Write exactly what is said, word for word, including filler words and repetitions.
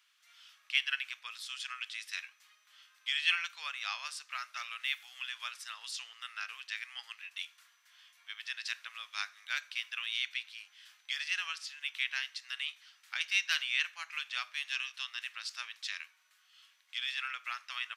కేంద్రానికి పలు సూచనలు చేశారు. గిరిజనులకు వారి ఆవాస ప్రాంతాల్లోనే భూములు ఇవ్వాల్సిన అవసరం ఉందన్నారు జగన్మోహన్ రెడ్డి. విభజన చట్టంలో భాగంగా కేంద్రం ఏపీకి గిరిజన వర్సిటీని కేటాయించిందని, అయితే దాని ఏర్పాటులో జాప్యం జరుగుతోందని ప్రస్తావించారు. గిరిజనుల ప్రాంతమైన